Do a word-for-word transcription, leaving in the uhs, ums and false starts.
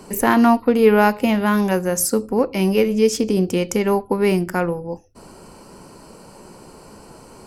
Esaana okuliirwako envanga za ssupu engeri gye kiri nti etera okuba enkalubo.